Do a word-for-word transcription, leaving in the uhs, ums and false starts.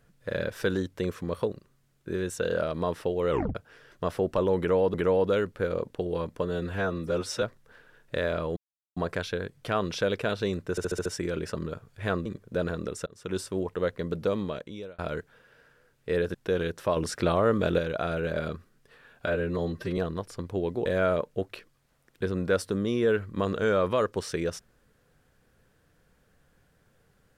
eh, för lite information. Det vill säga man får, man får på logggrader på, på, på en händelse eh, och man kanske, kanske eller kanske inte ser liksom den händelsen. Så det är svårt att verkligen bedöma, är det här är det ett, är det ett falsklarm eller är det, är det någonting annat som pågår? Eh, och liksom desto mer man övar på C